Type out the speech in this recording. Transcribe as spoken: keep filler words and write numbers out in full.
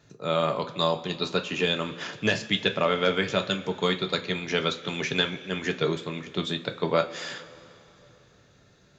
okna, úplně to stačí, že jenom nespíte právě ve vyhřátém pokoji, to taky může vést k tomu, že nemůžete usnout, může to vzít takové